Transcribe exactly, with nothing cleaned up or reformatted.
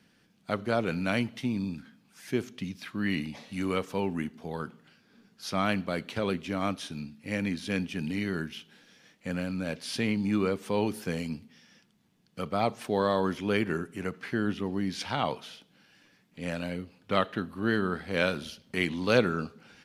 I've got a nineteen fifty-three U F O report signed by Kelly Johnson and his engineers, and in that same U F O thing, about four hours later, it appears over his house. And I, Doctor Greer has a letter